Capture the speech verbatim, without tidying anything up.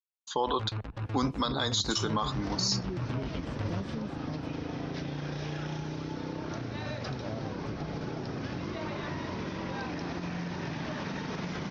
fordert und man Einschnitte machen muss.